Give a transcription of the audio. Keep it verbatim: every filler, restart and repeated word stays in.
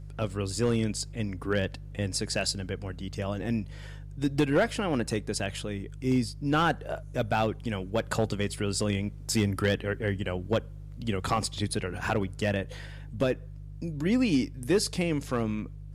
of resilience and grit and success in a bit more detail. And, and the, the direction I want to take this actually is not uh, about, you know, what cultivates resiliency and grit, or, or, you know, what, you know, constitutes it, or how do we get it. But really, this came from